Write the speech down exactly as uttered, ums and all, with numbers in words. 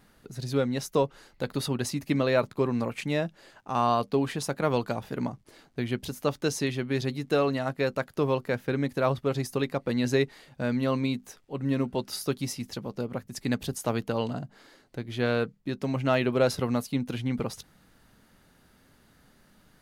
zřizuje město, tak to jsou desítky miliard korun ročně a to už je sakra velká firma. Takže představte si, že by ředitel nějaké takto velké firmy, která hospodaří s tolika penězi, měl mít odměnu pod sto tisíc třeba, to je prakticky nepředstavitelné. Takže je to možná i dobré srovnat s tím tržním prostředím.